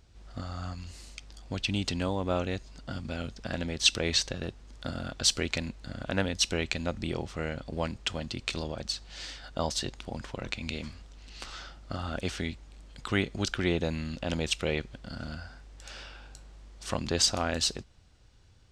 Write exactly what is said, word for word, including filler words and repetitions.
Um, what you need to know about it, about animate sprays, that it uh, a spray can uh, animate spray cannot be over one hundred twenty kilobytes, else it won't work in game. Uh, if we crea would create an animate spray uh, from this size, it